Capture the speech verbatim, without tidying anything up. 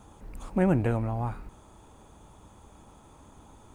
ไม่เหมือนเดิมแล้วอะ